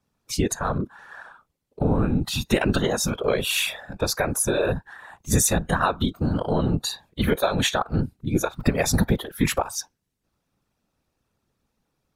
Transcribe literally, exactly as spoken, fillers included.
haben. Und der Andreas wird euch das Ganze dieses Jahr darbieten. Und ich würde sagen, wir starten, wie gesagt, mit dem ersten Kapitel. Viel Spaß!